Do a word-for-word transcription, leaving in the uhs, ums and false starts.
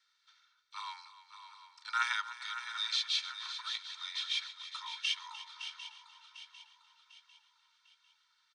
Um, and I have a good relationship, a great relationship with Coach.